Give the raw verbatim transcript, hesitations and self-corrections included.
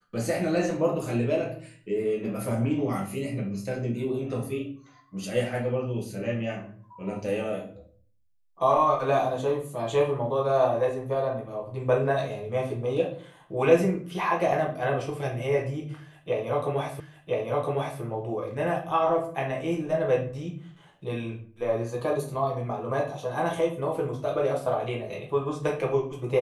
بس احنا لازم برضو خلي بالك إيه، نبقى فاهمين وعارفين احنا بنستخدم ايه وامتى وفين. مش اي حاجه برضو والسلام يعني. ولا انت ايه رايك؟ اه لا، انا شايف انا شايف الموضوع ده لازم فعلا نبقى واخدين بالنا يعني مية في المية. ولازم في حاجه انا انا بشوفها ان هي دي يعني رقم واحد في يعني رقم واحد في الموضوع، ان انا اعرف انا ايه اللي انا بديه لل... للذكاء الاصطناعي من معلومات، عشان انا خايف ان هو في المستقبل ياثر علينا. يعني بص، ده الكابوس بتاعي.